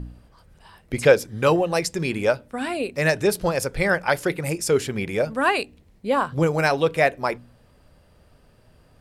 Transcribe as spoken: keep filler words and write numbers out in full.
Because no one likes the media. Right. And at this point, as a parent, I freaking hate social media. Right. Yeah. When when I look at my